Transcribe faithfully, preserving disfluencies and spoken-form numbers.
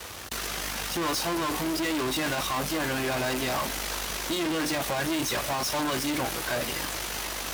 就操作空间有限的航线人员来讲，亦乐见环境简化操作机种的概念。